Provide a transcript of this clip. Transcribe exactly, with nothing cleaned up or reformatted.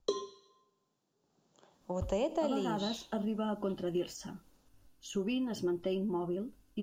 A vegades arriba a contradir-se. Sovint es manté immòbil i